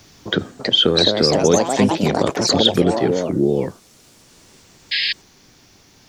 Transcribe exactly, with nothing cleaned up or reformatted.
to, so as to avoid thinking about the possibility of war.